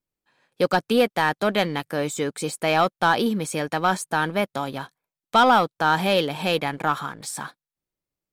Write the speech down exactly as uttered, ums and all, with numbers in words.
joka tietää todennäköisyyksistä ja ottaa ihmisiltä vastaan vetoja, palauttaa heille heidän rahansa.